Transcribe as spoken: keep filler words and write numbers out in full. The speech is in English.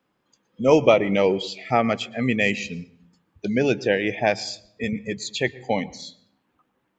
Nobody knows how much ammunition the military has in its checkpoints.